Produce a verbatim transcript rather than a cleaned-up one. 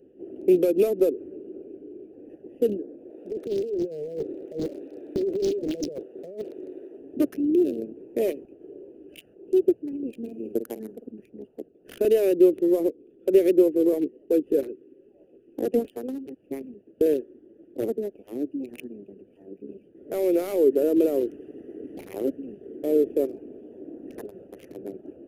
بعد نهضر دوك الليل ايه هيك معليش معليش دوك انا مش نرقد خليها عدوهم في الروح خليها عدوهم في الروح ما يساعد غدوة صلاة بس يعني ايه وغدوة تعاودني عشان انت بتعاودني او نعاود انا ما نعاود تعاودني ايوه صح خلاص